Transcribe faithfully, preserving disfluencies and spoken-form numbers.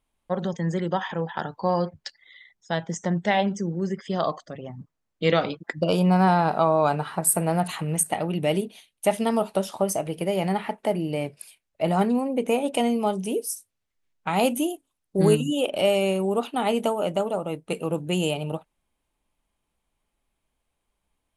برضه هتنزلي بحر وحركات، فتستمتعي انت وجوزك فيها اكتر يعني. ايه رأيك؟ ده ان انا اه انا حاسه ان انا اتحمست قوي لبالي. تعرف ان انا ما رحتش خالص قبل كده، يعني انا حتى ال- الهانيمون بتاعي كان المالديفز عادي. و... امم. آه ورحنا عادي دو... دوله أوروبي- اوروبيه يعني.